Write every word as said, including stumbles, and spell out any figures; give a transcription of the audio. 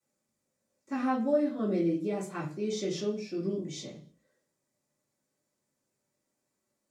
تهوع حاملگی از هفته ششم شروع میشه.